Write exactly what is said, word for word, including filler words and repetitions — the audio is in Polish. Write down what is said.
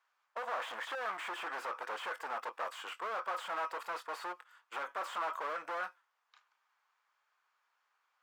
O właśnie, chciałem się ciebie zapytać, jak ty na to patrzysz, bo ja patrzę na to w ten sposób, że jak patrzę na kolędę,